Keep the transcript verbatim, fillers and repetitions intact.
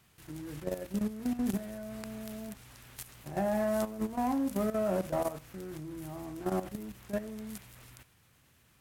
to the bad news hell. How long for a doctor on out his face.